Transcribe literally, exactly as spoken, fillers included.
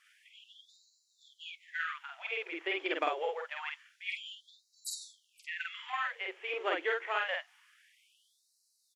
We need to be thinking about what we're doing. And the more it seems like you're trying to